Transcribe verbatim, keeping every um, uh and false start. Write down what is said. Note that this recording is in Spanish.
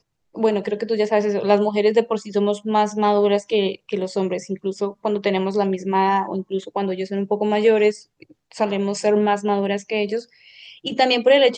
Bueno, creo que tú ya sabes eso, las mujeres de por sí somos más maduras que, que los hombres, incluso cuando tenemos la misma, o incluso cuando ellos son un poco mayores, solemos ser más maduras que ellos. Y también por el hecho